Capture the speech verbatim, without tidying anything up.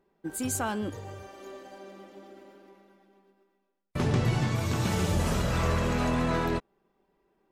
資訊